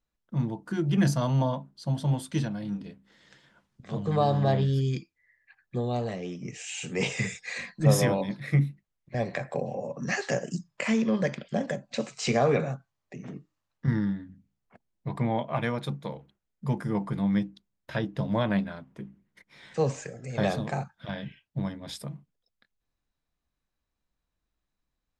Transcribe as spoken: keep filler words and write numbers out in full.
うん、僕、ギネスあんまそもそも好きじゃないんで、あん僕もあんまま飲まないです。り飲まないですね。その、ですよね。なんかこう、なんか一回飲んだけど、なんかちょっと違うよなっていう。うん。僕もあれはちょっとごくごく飲めたいと思わないなってそうっすよね。最初、なんか、はい、思いました。